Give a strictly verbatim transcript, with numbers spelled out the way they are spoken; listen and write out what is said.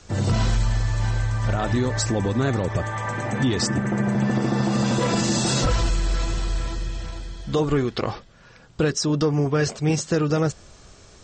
Radio Slobodna Evropa. Vijesti. Dobro jutro. Pred sudom u Westminsteru danas